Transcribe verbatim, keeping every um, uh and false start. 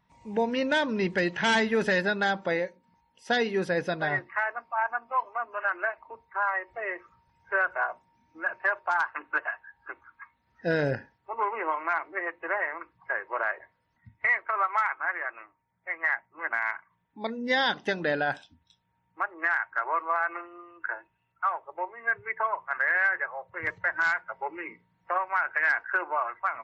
บ่มีน้ำนี่ไปทายอยู่ไสซะนะไปใส่อยู่ไสซะนะทายน้ำปลาน้ำดงน้ำนั่นแหละขุดทายไปเสื้อกับและแถวป่าแหละเออมันบ่มีห้องน้ำได้เฮ็ดจะได้มันใช้บ่ได้แห้งทรมานนะเดี๋ยวนึงแห้งยากมื้อหน้ามันยากจังได๋ล่ะมันยากก็ว่าว่านึงก็เอ้าก็บ่มีเงินมีทองอันแหละอยากออกไปเฮ็ดไปหาก็บ่มีต่อมาก็ยากคือว่าฟัง